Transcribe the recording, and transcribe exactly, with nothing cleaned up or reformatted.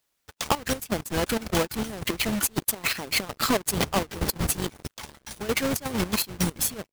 澳洲谴责中国军用直升机在海上靠近澳洲军机，维州将允许女性